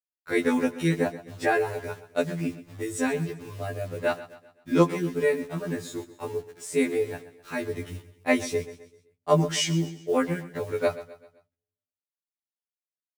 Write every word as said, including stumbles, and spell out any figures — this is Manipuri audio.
ꯀꯩꯗꯧꯔꯛꯀꯦꯗ ꯖꯥꯔꯥꯒ ꯑꯗꯨꯒꯤ ꯗꯤꯖꯥꯏꯟ ꯃꯥꯟꯅꯕꯗ ꯂꯣꯀꯦꯜ ꯕ꯭ꯔꯦꯟ ꯑꯃꯅꯁꯨ ꯑꯃꯨꯛ ꯁꯦꯝꯃꯦꯅ ꯍꯥꯏꯕꯗꯒꯤ ꯑꯩꯁꯦ ꯑꯃꯨꯛꯁꯨ ꯑꯣꯔꯗꯔ ꯇꯧꯔꯒ